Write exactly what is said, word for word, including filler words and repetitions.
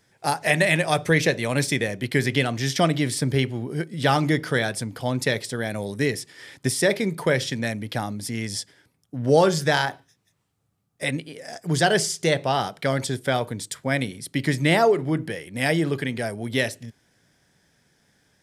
Uh, and, and I appreciate the honesty there because, again, I'm just trying to give some people, younger crowd, some context around all of this. The second question then becomes is, was that and was that a step up going to the Falcons' twenties? Because now it would be. Now you look at it and go, well, yes,